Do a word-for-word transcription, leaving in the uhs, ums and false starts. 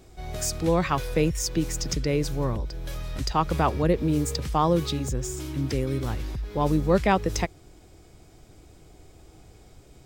Explore how faith speaks to today's world and talk about what it means to follow Jesus in daily life. While we work out the tech